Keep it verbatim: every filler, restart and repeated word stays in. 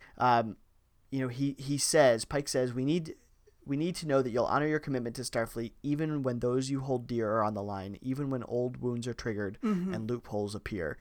Um, you know, he, he says, Pike says, we need we need to know that you'll honor your commitment to Starfleet even when those you hold dear are on the line, even when old wounds are triggered mm-hmm. and loopholes appear.